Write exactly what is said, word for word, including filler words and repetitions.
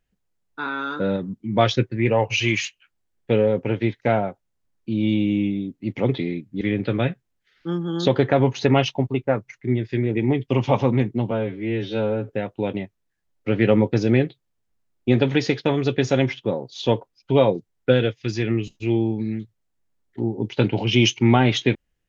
Ah, Uh, basta pedir ao registro para, para vir cá e, e pronto, e, e virem também. Só uhum. que acaba por ser mais complicado, porque a minha família muito provavelmente não vai viajar até à Polónia para vir ao meu casamento, e então por isso é que estávamos a pensar em Portugal. Só que Portugal, para fazermos o, o, o, portanto, o registro mais cedo